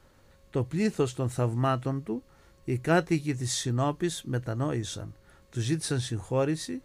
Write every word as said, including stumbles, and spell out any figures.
Το πλήθος των θαυμάτων του οι κάτοικοι της Συνόπης μετανόησαν, του ζήτησαν συγχώρηση